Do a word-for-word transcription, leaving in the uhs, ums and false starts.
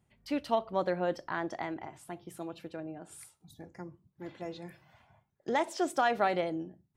to talk motherhood and M S. Thank you so much for joining us. Most welcome. My pleasure. Let's just dive right in.